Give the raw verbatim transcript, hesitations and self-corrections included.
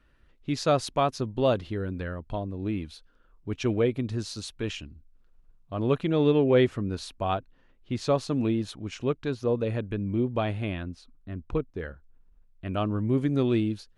He saw spots of blood here and there upon the leaves, which awakened his suspicion. On looking a little way from this spot, he saw some leaves which looked as though they had been moved by hands and put there, and on removing the leaves,